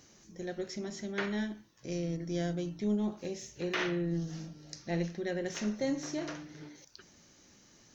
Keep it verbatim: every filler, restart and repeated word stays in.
de la próxima semana, eh, el día veintiuno, es el, la lectura de la sentencia.